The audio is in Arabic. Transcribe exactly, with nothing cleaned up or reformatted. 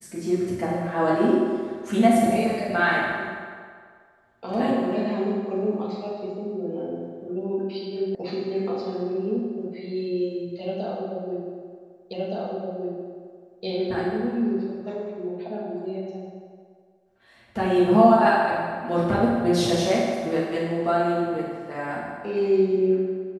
كتير بتتكلم حواليه وفي ناس بتتكلم معاه. اه طيب. الولاد عندهم كلهم أطفال في سنه، يعني كلهم في وفي اتنين أصغر منه وفي تلاتة أكبر منه تلاتة أكبر منه يعني طيب. كلهم يعتبروا في المرحلة العمرية بتاعتهم. طيب هو مرتبط بالشاشات، بال- بالموبايل بال إيه،